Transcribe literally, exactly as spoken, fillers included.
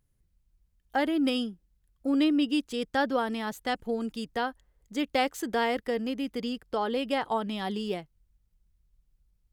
अरे नेईं! उ'नें मिगी चेता दोआने आस्तै फोन कीता जे टैक्स दायर करने दी तरीक तौले गै औने आह्‌ली ऐ।